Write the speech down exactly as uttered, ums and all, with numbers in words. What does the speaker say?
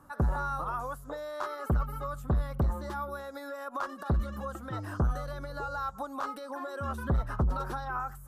house में सब सोच में कैसे आओ एमी वे बनता के पोच में अंधेरे में लाला अपन बन के घूमे रोशनी अपना खाया हक